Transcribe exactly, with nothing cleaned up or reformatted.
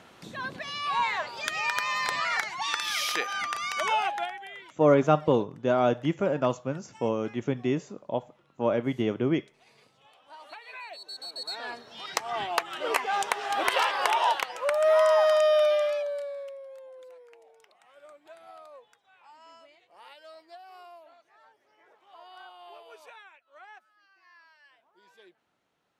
Shit. Come on, baby. For example, there are different announcements for different days of for every day of the week.